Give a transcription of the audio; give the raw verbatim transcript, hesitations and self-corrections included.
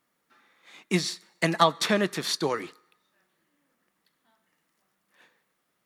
is an alternative story.